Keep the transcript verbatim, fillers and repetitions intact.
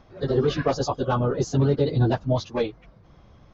The derivation process of the grammar is simulated in a leftmost way.